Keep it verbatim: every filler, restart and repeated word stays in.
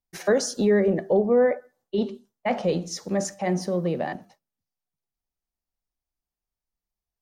first year in over eight decades, we must cancel the event.